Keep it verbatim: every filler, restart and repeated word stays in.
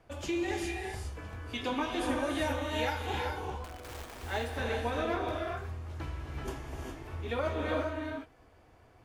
chiles, jitomate, cebolla y ajo a esta licuadora y le voy a poner